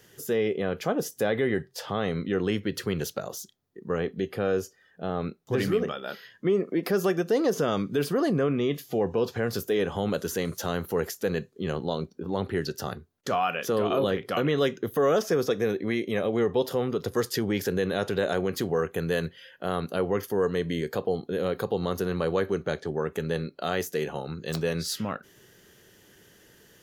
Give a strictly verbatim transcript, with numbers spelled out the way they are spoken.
say, you know, try to stagger your time, your leave between the spouse, right? Because um, what do you really, mean by that? I mean, because like the thing is, um, there's really no need for both parents to stay at home at the same time for extended, you know, long long periods of time. Got it. So got, okay, like, got I it. mean, like for us, it was like the, we, you know, we were both home the first two weeks, and then after that, I went to work, and then um, I worked for maybe a couple a couple months, and then my wife went back to work, and then I stayed home, and then smart.